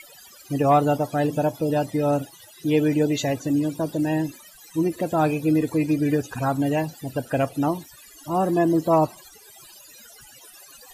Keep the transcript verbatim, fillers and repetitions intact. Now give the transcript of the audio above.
मेरे और ज़्यादा फाइल करप्ट हो जाती और ये वीडियो भी शायद से नहीं होता। तो मैं उम्मीद करता हूँ आगे कि मेरी कोई भी वीडियोस ख़राब ना जाए, मतलब करप्ट ना हो। और मैं मिलता हूँ